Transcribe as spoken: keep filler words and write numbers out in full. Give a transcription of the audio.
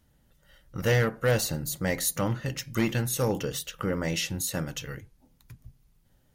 Their presence makes Stonehenge Britain's oldest cremation cemetery.